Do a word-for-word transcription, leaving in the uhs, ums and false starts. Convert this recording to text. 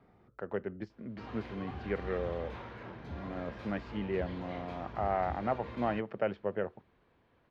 какой-то бес, бессмысленный тир э, с насилием, э, а она, ну, они попытались, во-первых,